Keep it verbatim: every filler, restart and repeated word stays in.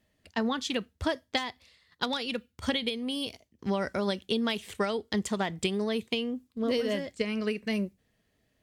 I want you to put that, I want you to put it in me or, or like in my throat until that dingly thing, what the, was it? The dangly thing